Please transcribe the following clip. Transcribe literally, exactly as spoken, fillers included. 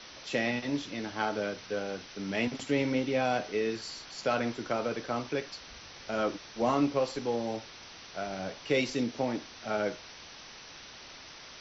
change in how the, the, the mainstream media is starting to cover the conflict. Uh, one possible uh, case in point uh,